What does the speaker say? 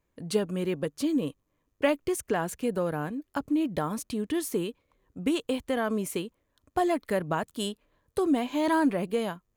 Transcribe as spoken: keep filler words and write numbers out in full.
جب میرے بچے نے پریکٹس کلاس کے دوران اپنے ڈانس ٹیوٹر سے بے احترامی سے پلٹ کر بات کی تو میں حیران رہ گیا۔